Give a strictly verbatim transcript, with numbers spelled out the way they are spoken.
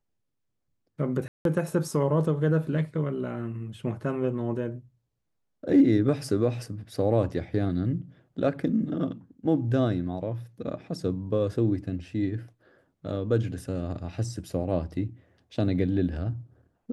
طب بتحب تحسب سعراتك وكده في الأكل ولا مش مهتم بالمواضيع دي؟ اي بحسب احسب بسعراتي احيانا، لكن آه، مو بدايم، عرفت؟ آه، حسب بسوي تنشيف، آه، بجلس احسب سعراتي عشان اقللها.